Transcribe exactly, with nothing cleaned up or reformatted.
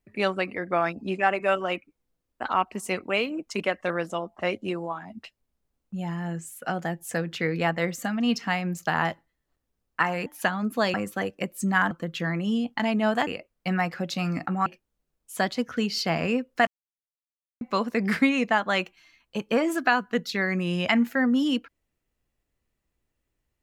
it feels like you're going, you got to go like the opposite way to get the result that you want. Yes. Oh, that's so true. Yeah. There's so many times that I, it sounds like it's like, it's not the journey. And I know that in my coaching, I'm like such a cliche, but I both agree that like, it is about the journey. And for me,